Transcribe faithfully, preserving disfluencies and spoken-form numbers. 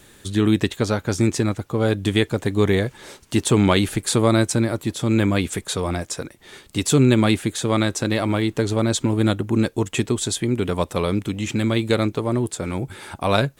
Rozdělují teďka zákazníci na takové dvě kategorie. Ti, co mají fixované ceny a ti, co nemají fixované ceny. Ti, co nemají fixované ceny a mají takzvané smlouvy na dobu neurčitou se svým dodavatelem, tudíž nemají garantovanou cenu, ale